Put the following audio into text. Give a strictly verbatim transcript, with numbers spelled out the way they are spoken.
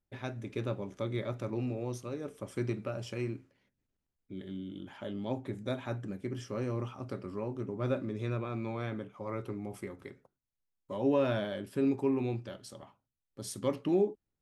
حد كده بلطجي قتل أمه وهو صغير، ففضل بقى شايل ال- الموقف ده لحد ما كبر شوية وراح قتل الراجل، وبدأ من هنا بقى إن هو يعمل حوارات المافيا وكده. فهو الفيلم كله ممتع بصراحة. بس بارت اتنين